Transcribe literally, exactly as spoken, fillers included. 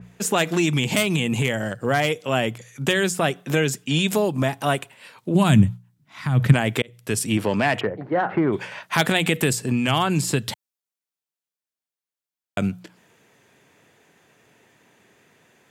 just like leave me hanging here, right? Like there's like there's evil ma- like one, how can I get this evil magic? Yeah. Two, how can I get this non-satanic um